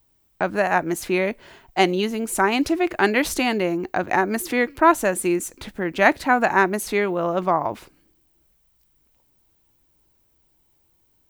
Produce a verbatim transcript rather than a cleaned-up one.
of the atmosphere and using scientific understanding of atmospheric processes to project how the atmosphere will evolve.